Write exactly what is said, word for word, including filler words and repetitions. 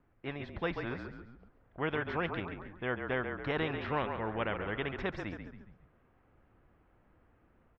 in these places where they're drinking, they're, they're getting drunk or whatever, they're getting tipsy.